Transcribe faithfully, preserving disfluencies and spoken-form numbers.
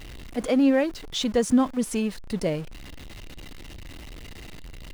At any rate, she does not receive today.